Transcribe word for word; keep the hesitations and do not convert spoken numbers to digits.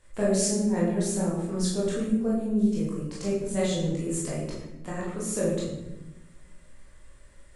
though Sun Quan herself must go to Yiguan immediately to take possession of the estate, that was certain.